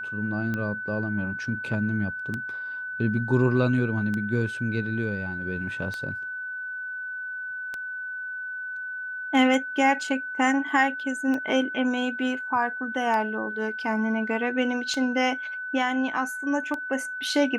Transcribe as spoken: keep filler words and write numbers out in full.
oturduğumda aynı rahatlığı alamıyorum. Çünkü kendim yaptım. Böyle bir gururlanıyorum, hani bir göğsüm geriliyor yani benim şahsen. Evet, gerçekten herkesin el emeği bir farklı değerli oluyor kendine göre. Benim için de yani aslında çok basit bir şey gibi